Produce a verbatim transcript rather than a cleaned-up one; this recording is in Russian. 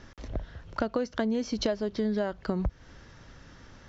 в какой стране сейчас очень жарко